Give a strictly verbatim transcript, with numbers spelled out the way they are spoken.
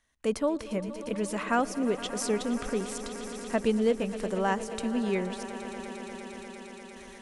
They told him it was a house in which a certain priest had been living for the last two years.